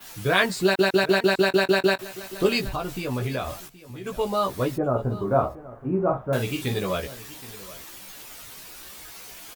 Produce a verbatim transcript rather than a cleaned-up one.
Grand తొలి భారతీయ మహిళ నిరుపమ వైద్యనాథన్ కూడా ఈ రాష్ట్రానికి చెందినవారే.